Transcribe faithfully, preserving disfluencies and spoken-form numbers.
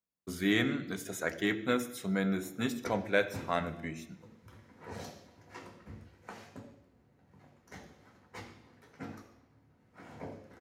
So gesehen ist das Ergebnis zumindest nicht komplett Hanebüchen.